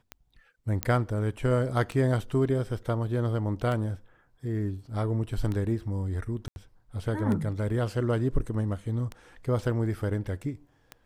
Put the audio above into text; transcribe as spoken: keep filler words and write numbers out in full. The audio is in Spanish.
Me encanta. De hecho, aquí en Asturias estamos llenos de montañas y hago mucho senderismo y rutas. O sea que me Ah, encantaría hacerlo allí porque me imagino que va a ser muy diferente aquí.